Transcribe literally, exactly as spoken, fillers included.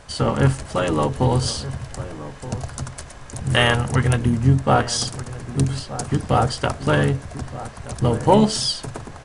So if play low pulse, then we're gonna do jukebox. Oops, jukebox.play low pulse.